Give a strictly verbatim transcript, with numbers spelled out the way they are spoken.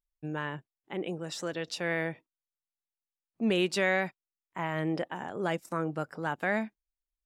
I'm uh, an English literature major and a lifelong book lover.